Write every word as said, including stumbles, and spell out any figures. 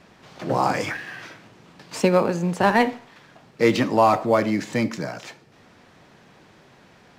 Why? See what was inside? Agent Locke, why do you think that?